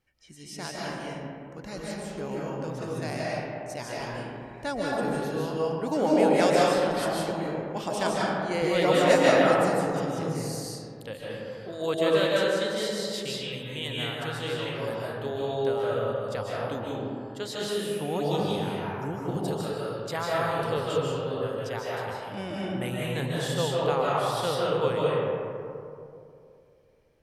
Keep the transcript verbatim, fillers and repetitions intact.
其实夏天不太追求都是在家里，但我觉得说，如果我没有要求我好像也有点会自己做这件事。对，我觉得这件事情里面呢，就是有很多的角度，就是所以啊，如果这个家有特殊的家庭，嗯，没能受到社会